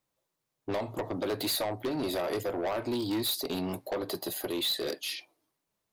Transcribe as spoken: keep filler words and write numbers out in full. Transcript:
Non-probability sampling is however widely used in qualitative research.